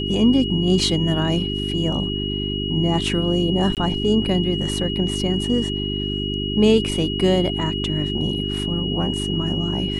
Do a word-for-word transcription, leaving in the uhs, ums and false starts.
The indignation that I feel, naturally enough, I think, under the circumstances, makes a good actor of me for once in my life.